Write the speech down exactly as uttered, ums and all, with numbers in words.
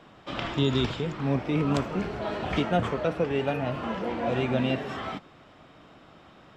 ये देखिए मूर्ति ही मूर्ति, कितना छोटा सा वेलन है और ये गणेश